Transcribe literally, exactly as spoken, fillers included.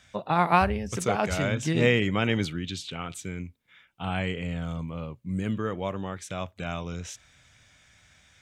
our audience What's about up, guys? you. Get hey, my name is Regis Johnson. I am a member at Watermark South Dallas.